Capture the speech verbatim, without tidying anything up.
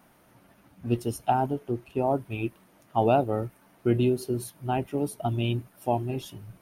which is added to cured meat, however, reduces nitrosamine formation.